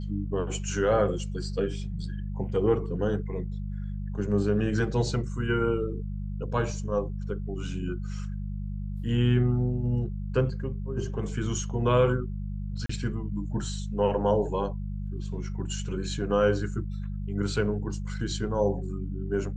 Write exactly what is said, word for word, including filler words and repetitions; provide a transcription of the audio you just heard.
gosto de jogar, as PlayStations e computador também, pronto. E com os meus amigos, então sempre fui a, apaixonado por tecnologia. E tanto que eu depois, quando fiz o secundário, desisti do, do curso normal, vá, que são os cursos tradicionais, e fui, ingressei num curso profissional de, mesmo